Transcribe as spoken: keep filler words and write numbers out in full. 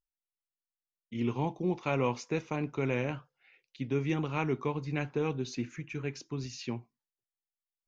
Il rencontre alors Stefan Köhler qui deviendra le coordinateur de ses futures expositions.